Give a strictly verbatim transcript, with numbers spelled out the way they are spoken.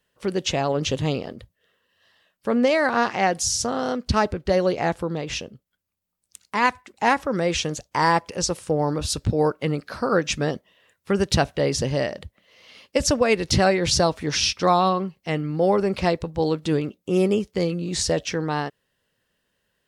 for the challenge at hand. From there, I add some type of daily affirmation. Aff- affirmations act as a form of support and encouragement for the tough days ahead. It's a way to tell yourself you're strong and more than capable of doing anything you set your mind.